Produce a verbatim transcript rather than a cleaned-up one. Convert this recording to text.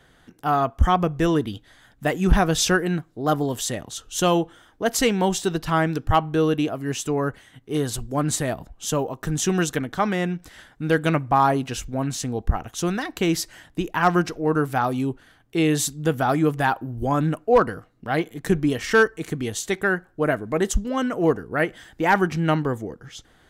uh, probability that you have a certain level of sales. So let's say most of the time the probability of your store is one sale. So a consumer is going to come in and they're going to buy just one single product. So in that case, the average order value is the value of that one order, right? It could be a shirt, it could be a sticker, whatever, but it's one order, right? The average number of orders.